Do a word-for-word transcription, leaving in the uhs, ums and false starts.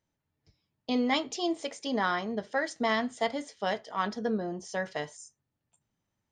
In nineteen sixty-nine, the first man set his foot onto the Moon's surface.